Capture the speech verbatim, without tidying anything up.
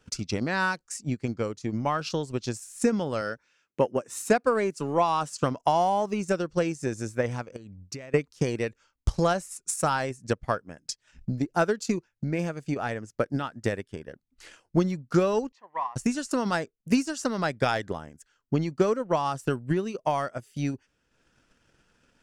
T J Maxx. You can go to Marshalls, which is similar. But what separates Ross from all these other places is they have a dedicated plus size department. The other two may have a few items, but not dedicated. When you go to Ross, these are some of my these are some of my guidelines. When you go to Ross, there really are a few